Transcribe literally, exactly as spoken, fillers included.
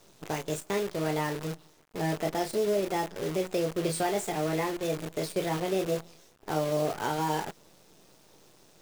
پاکستان کې ولاړ دي. که تاسو وګورئ دا دلته یو پولیس والا سره ولاړ دی، د تصویر راغلی دی او هغه